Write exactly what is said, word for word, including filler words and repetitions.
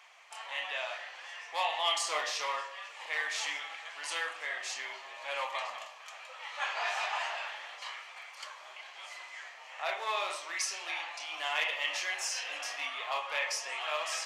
And, uh, well, long story short, parachute, reserve parachute, met Obama. I was recently denied entrance into the Outback Steakhouse.